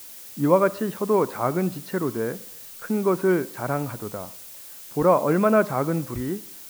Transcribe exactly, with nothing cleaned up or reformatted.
이와 같이 혀도 작은 지체로 돼 큰 것을 자랑하도다. 보라, 얼마나 작은 불이